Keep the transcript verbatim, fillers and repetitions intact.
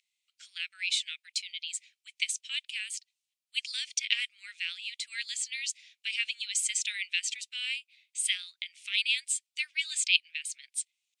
collaboration opportunities with this podcast. We'd love to add more value to our listeners by having you assist our investors buy, sell, and finance their real estate investments.